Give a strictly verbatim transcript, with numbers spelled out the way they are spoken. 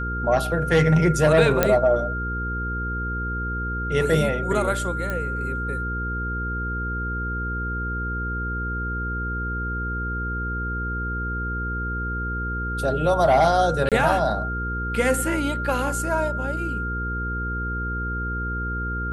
Mosh pit फेंकने की जगह अबे ढूंढ भाई, रहा था मैं। ए पे ही भाई है, ए पे पूरा ही है। रश हो गया है ये पे। चल लो महाराज, अरे क्या? ना। कैसे ये कहाँ से आए भाई?